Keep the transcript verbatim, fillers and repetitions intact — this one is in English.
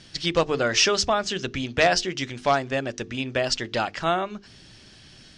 To keep up with our show sponsors, The Bean Bastards, you can find them at the bean bastard dot com.